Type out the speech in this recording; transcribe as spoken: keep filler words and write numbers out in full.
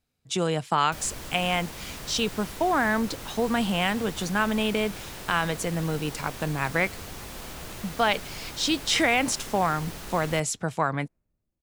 Julia Fox, and she performed Hold My Hand, which was nominated. Um, it's in the movie Top Gun Maverick. But she transformed for this performance.